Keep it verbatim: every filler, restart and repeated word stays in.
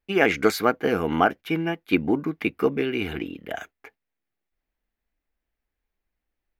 I až do svatého Martina ti budu ty kobily hlídat.